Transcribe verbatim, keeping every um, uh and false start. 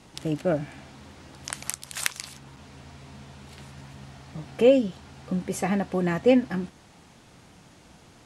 paper. Okay, umpisahan na po natin ang